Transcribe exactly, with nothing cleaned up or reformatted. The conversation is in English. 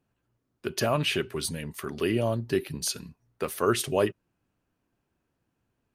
The township was named for Leon Dickinson, the first white